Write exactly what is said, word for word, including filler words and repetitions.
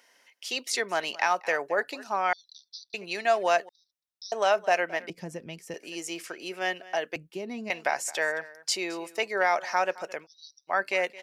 keeps your money out there working hard. You know what? I love Betterment because it makes it easy for even a beginning investor to figure out how to put their market,